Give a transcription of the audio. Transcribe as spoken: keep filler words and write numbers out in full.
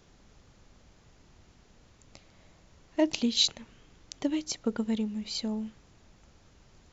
отлично давайте поговорим о веселом